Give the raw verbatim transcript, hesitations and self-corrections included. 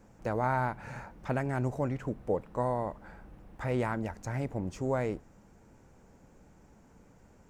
แต่ว่าพนักงานทุกคนที่ถูกปลดก็พยายามอยากจะให้ผมช่วย